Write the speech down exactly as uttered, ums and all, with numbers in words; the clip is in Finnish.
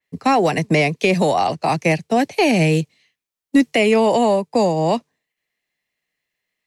kauan, että meidän keho alkaa kertoa, että hei, nyt ei ole ok.